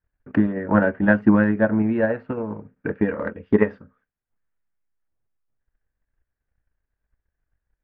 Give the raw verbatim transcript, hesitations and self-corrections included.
Que, bueno, al final si voy a dedicar mi vida a eso, prefiero elegir eso.